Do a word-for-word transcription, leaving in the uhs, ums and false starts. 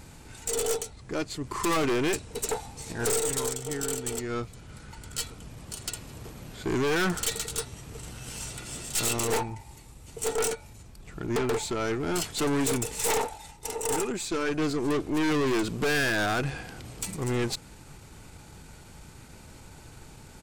It's got some crud in it. Here, you know, in here in the, uh, see there? Um, try the other side. Well, for some reason, the other side doesn't look nearly as bad. I mean, it's